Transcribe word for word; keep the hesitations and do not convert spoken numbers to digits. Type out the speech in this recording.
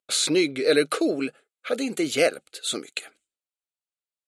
snygg eller cool hade inte hjälpt så mycket.